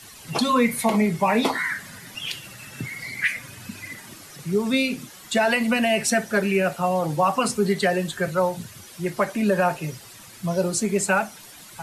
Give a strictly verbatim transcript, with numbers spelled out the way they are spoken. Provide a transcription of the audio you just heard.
Do it for me, buddy. UV, challenge मैंने accept कर लिया था और वापस तुझे चैलेंज कर रहा हूँ ये पट्टी लगा के, मगर उसी के साथ